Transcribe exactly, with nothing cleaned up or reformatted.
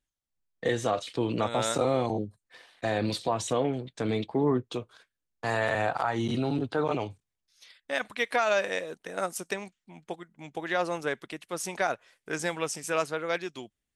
Exato, tipo, Ah, natação, é, musculação também curto. É, aí não me pegou, não. é, porque, cara, é, tem- ah, você tem um, um pouco, um pouco de razão aí, porque, tipo assim, cara, por exemplo, assim, sei lá, você vai jogar de dupla.